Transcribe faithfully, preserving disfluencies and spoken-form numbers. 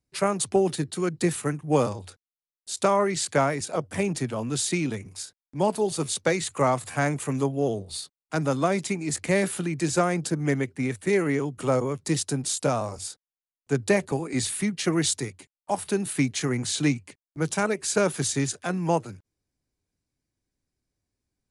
transported to a different world. Starry skies are painted on the ceilings, models of spacecraft hang from the walls, and the lighting is carefully designed to mimic the ethereal glow of distant stars. The decor is futuristic, often featuring sleek, metallic surfaces and modern